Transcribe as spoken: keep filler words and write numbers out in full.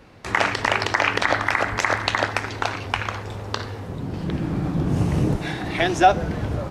Hands up.